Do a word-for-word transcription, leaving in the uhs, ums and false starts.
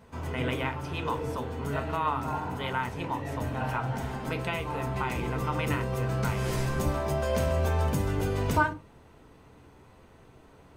ในระยะที่เหมาะสมแล้วก็เวลาที่เหมาะสมนะครับไม่ใกล้เกินไปแล้วก็ไม่นานเกินไป